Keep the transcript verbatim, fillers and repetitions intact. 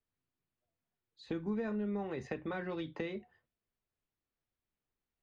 Ce gouvernement et cette majorité